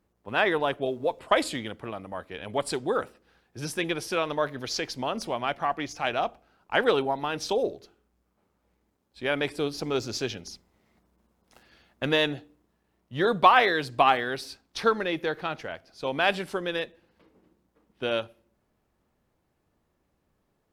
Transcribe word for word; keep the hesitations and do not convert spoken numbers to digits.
Well, now you're like, well, what price are you going to put it on the market and what's it worth? Is this thing going to sit on the market for six months while my property's tied up? I really want mine sold. So you got to make those, some of those decisions. And then your buyer's buyers terminate their contract. So imagine for a minute the